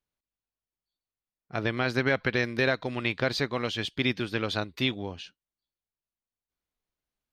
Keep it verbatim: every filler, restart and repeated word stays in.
Además debe aprender a comunicarse con los espíritus de los antiguos.